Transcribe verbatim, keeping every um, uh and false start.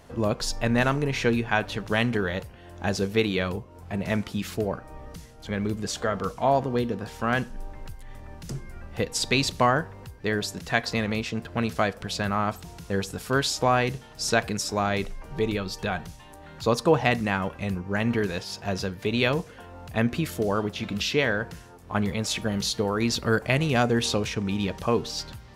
looks, and then I'm going to show you how to render it as a video, an M P four. So I'm going to move the scrubber all the way to the front, hit spacebar. There's the text animation, twenty-five percent off. There's the first slide, second slide, video's done. So let's go ahead now and render this as a video, M P four, which you can share on your Instagram stories or any other social media post.